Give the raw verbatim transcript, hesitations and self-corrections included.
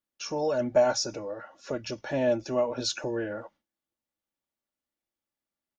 cultural ambassador for Japan throughout his career.